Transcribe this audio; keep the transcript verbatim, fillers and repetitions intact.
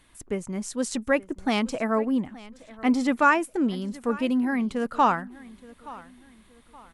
Its business was to break the plan to Arowena and to devise the means for getting her into the car.